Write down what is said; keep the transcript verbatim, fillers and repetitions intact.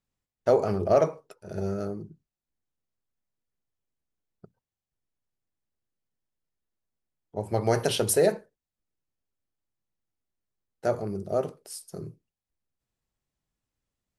توأم الأرض. آم، هو في مجموعتنا الشمسية. توأم الأرض، استنى.